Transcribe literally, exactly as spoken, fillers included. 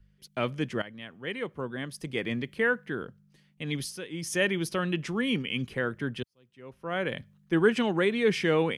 of the Dragnet radio programs to get into character. And he was he said he was starting to dream in character just like Joe Friday. The original radio show